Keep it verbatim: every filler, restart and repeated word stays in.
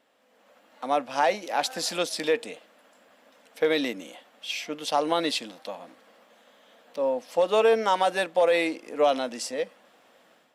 আমার ভাই আসতেছিল সিলেটে ফ্যামিলি নিয়ে, শুধু সালমানই ছিল তখন। তো ফজরের নামাজের পরেই রওনা দিছে।